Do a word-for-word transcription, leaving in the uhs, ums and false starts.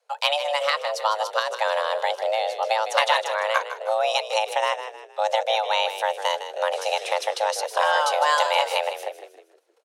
Anything that happens while this pod's going on, breaking news, we'll be able to talk about tomorrow night. Will we get paid for that? Would there be a way for that money to get transferred to us if we were to well, demand payment?